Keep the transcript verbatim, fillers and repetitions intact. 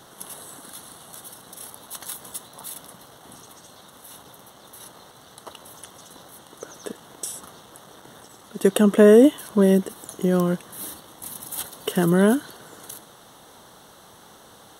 But you can play with your camera